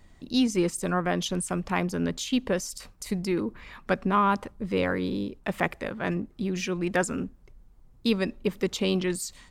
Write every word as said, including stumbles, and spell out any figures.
easiest intervention sometimes and the cheapest to do, but not very effective, and usually doesn't, even if the change is